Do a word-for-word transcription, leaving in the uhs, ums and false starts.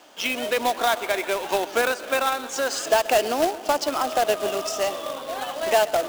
Regim democratic, adică vă oferă speranță? Dacă nu, facem altă revoluție. Gata.